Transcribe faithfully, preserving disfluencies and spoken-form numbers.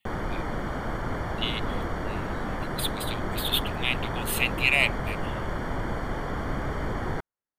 di, di questo, questo, questo strumento consentirebbe